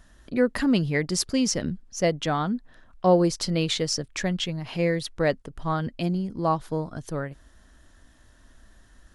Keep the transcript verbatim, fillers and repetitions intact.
"Your coming here displease him," said John, always tenacious of trenching a hair's breadth upon any lawful authority.